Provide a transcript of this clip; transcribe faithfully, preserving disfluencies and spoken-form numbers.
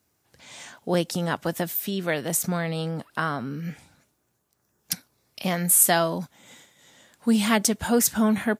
waking up with a fever this morning. Um, and so we had to postpone her